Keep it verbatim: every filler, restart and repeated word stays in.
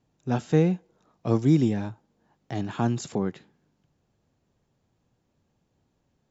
Lafe, Aurelia, and Hansford.